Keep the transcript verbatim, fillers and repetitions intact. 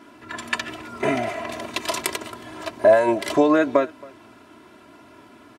and pull it, but